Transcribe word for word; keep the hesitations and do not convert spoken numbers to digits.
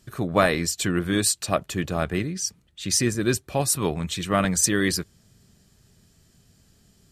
ways to reverse type two diabetes. She says it is possible, and she's running a series of